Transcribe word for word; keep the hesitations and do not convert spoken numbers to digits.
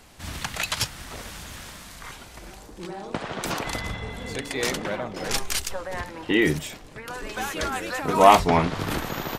sixty-eight, right on right. Huge. Where's the last one?